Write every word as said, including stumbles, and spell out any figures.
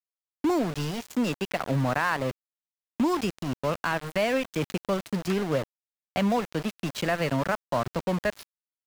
Moody significa umorale. Moody people are very difficult to deal with. È molto difficile avere un rapporto con persone